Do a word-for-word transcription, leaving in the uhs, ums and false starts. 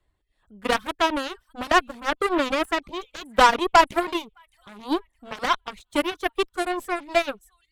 ग्राहकाने मला घरातून नेण्यासाठी एक गाडी पाठवली आणि मला आश्चर्यचकित करून सोडले.